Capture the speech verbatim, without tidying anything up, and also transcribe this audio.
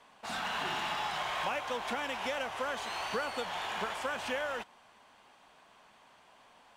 Michael trying to get a fresh breath of fresh air.